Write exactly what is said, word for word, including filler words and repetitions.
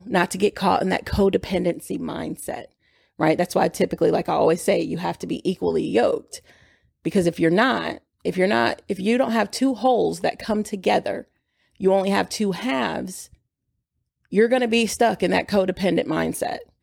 not to get caught in that codependency mindset, right? That's why typically, like I always say, you have to be equally yoked, because if you're not, if you're not, if you don't have two wholes that come together, you only have two halves, you're going to be stuck in that codependent mindset.